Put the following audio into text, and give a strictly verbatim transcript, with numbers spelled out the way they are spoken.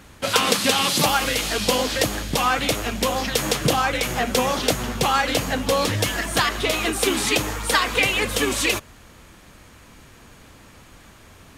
Party and bullshit, party and bullshit, party and bullshit, party and bullshit, sake and sushi, sake and sushi.